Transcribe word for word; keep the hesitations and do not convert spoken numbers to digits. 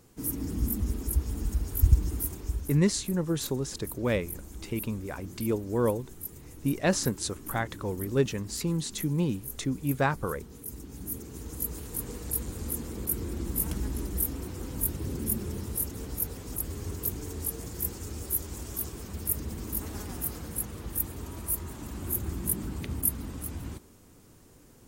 In this universalistic way of taking the ideal world, the essence of practical religion seems to me to evaporate.